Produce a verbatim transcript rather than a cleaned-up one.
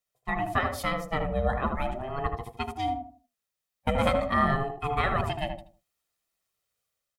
thirty-five shows that we were outright, we went up to fifty. And then, um, and now I think I